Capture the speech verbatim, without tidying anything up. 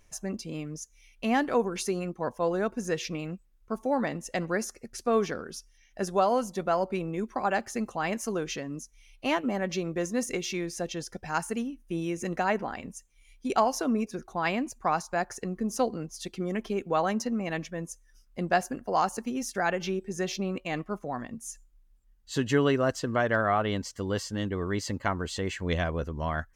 investment teams and overseeing portfolio positioning, performance, and risk exposures, as well as developing new products and client solutions and managing business issues such as capacity, fees, and guidelines. He also meets with clients, prospects, and consultants to communicate Wellington Management's investment philosophy, strategy, positioning, and performance. So, Julie, let's invite our audience to listen into a recent conversation we had with Amar.